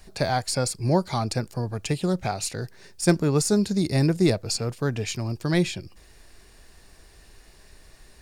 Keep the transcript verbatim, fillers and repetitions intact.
To access more content from a particular pastor, simply listen to the end of the episode for additional information.